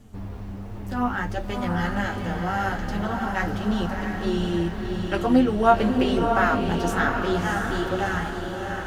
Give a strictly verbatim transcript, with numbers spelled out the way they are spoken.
ก็อาจจะเป็นอย่างนั้นน่ะแต่ว่าฉันก็ต้องทำงานอยู่ที่นี่ก็เป็นปีแล้วก็ไม่รู้ว่าเป็นปีหรือเปล่าอาจจะสามปีห้าปีก็ได้